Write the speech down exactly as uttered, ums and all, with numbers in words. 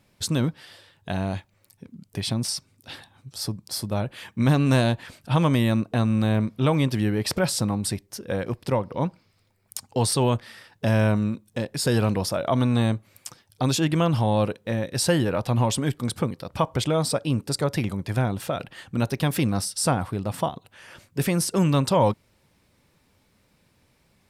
just nu. Eh, det känns så, sådär. Men eh, han var med i en, en eh, lång intervju i Expressen om sitt eh, uppdrag då. Och så eh, säger han då så här, ja men eh, Anders Ygeman har, eh, säger att han har som utgångspunkt att papperslösa inte ska ha tillgång till välfärd, men att det kan finnas särskilda fall. Det finns undantag